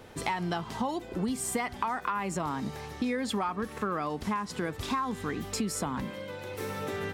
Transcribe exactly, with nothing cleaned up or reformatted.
and the hope we set our eyes on. Here's Robert Furrow, pastor of Calvary, Tucson.